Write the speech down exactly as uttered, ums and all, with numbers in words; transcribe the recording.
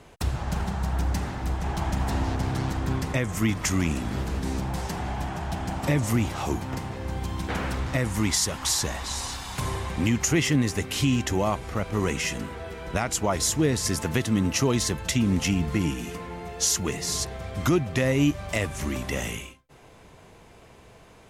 Every dream, every hope, every success. Nutrition is the key to our preparation. That's why Swiss is the vitamin choice of Team G B. Swiss. Good day every day.